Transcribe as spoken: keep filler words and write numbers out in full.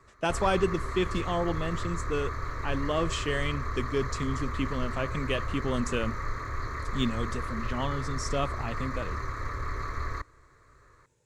That's why I did the fifty honorable mentions. The I love sharing the good tunes with people, and if I can get people into, you know, different genres and stuff, I think that it